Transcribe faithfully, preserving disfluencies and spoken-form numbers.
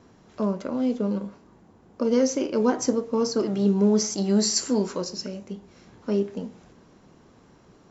oh that one I don't know oh they'll say what superpowers would be most useful for society what you think